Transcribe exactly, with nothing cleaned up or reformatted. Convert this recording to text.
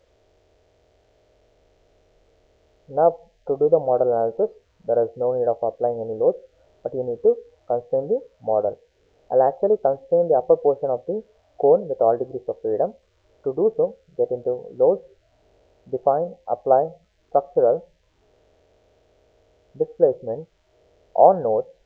Now to do the model analysis, there is no need of applying any loads, but you need to constrain the model. I'll actually constrain the upper portion of the cone with all degrees of freedom. To do so, get into loads, define, apply, structural, displacement, on nodes,